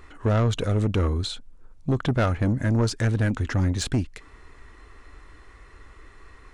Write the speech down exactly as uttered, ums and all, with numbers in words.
roused out of a doze, looked about him and was evidently trying to speak.